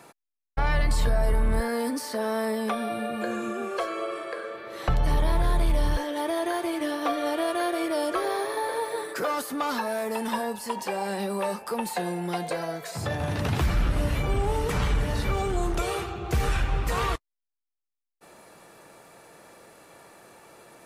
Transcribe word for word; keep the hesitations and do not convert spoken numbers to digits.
Tried a million times. Cross my heart and hope to die. Welcome to my dark side.